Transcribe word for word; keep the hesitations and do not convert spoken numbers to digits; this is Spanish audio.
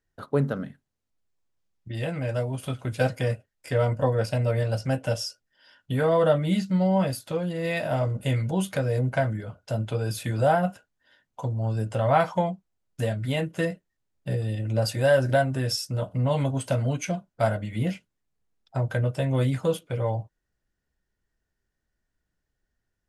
Cuéntame. Bien, me da gusto escuchar que, que van progresando bien las metas. Yo ahora mismo estoy eh, am, en busca de un cambio, tanto de ciudad como de trabajo, de ambiente. Eh, las ciudades grandes no, no me gustan mucho para vivir, aunque no tengo hijos, pero